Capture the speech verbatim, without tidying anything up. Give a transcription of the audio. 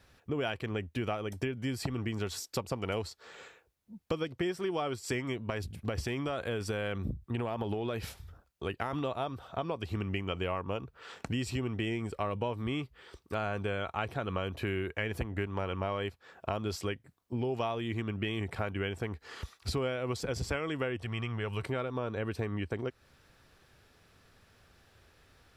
No way I can like do that. Like these human beings are something else. But like basically what I was saying by by saying that is, um, you know, I'm a lowlife. Like I'm not, I'm, I'm not the human being that they are, man. These human beings are above me, and uh, I can't amount to anything good, man. In my life, I'm just like low value human being who can't do anything. So uh, it was it's a certainly very demeaning way of looking at it, man. Every time you think like.